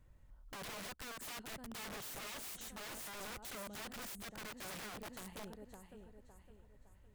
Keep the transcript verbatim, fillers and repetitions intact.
त्यांचा विश्वास विश्वास मला क्षमता ग्रस्त करत आहे.